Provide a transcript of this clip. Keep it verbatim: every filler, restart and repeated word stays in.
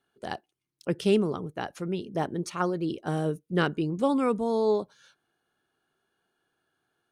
that, or came along with that for me, that mentality of not being vulnerable,